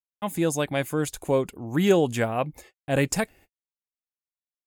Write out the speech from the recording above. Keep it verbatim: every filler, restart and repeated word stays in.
Now feels like my first, quote, real job at a tech